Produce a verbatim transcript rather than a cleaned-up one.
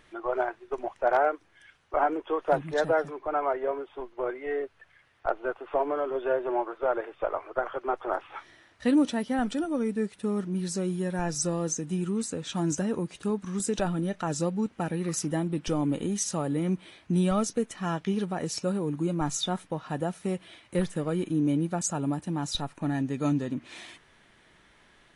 شنوندگان عزیز و محترم و همینطور تسلیت عرض میکنم ایام سوگواری حضرت سامان الحجج امام رضا علیه السلام رو در خدمتتون هستم. خیلی متشکرم جناب آقای دکتر میرزایی رزاز. دیروز شانزده اکتبر روز جهانی غذا بود. برای رسیدن به جامعه سالم نیاز به تغییر و اصلاح الگوی مصرف با هدف ارتقای ایمنی و سلامت مصرف کنندگان داریم.